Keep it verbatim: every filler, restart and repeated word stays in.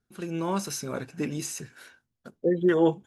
Eu falei: "Nossa senhora, que delícia, arpegiou".